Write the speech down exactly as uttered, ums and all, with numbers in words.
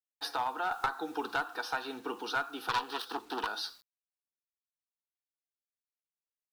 Aquesta obra ha comportat que s'hagin proposat diferents estructures.